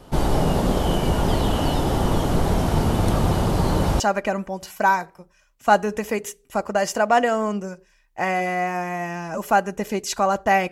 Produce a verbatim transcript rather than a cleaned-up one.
Achava que era um ponto fraco. O fato de eu ter feito faculdade trabalhando, é... o fato de eu ter feito escola técnica.